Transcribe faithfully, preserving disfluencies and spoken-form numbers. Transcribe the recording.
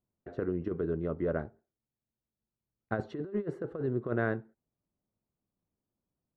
بچه رو اینجا به دنیا بیارن. از چه دارویی استفاده میکنن؟